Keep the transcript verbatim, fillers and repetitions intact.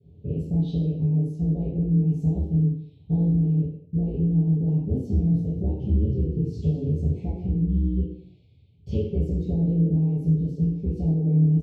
especially as a white woman myself and all of my white and non-Black listeners, like what can we do with these stories? Like how can we take this into our daily lives and just increase our awareness